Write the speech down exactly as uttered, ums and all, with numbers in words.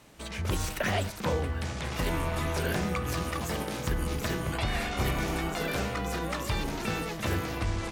Nicht recht, Bo.